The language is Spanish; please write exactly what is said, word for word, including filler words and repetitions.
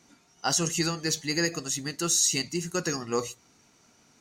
ha surgido un despliegue de conocimiento científico-tecnológico